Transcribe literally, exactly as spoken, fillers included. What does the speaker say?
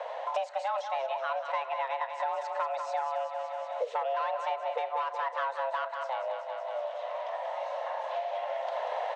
Diskussionslinienanträge der Redaktionskommission vom neunzehnten Februar zweitausendachtzehn.